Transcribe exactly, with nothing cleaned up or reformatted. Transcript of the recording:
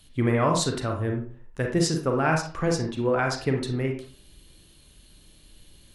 You may also tell him that this is the last present you will ask him to make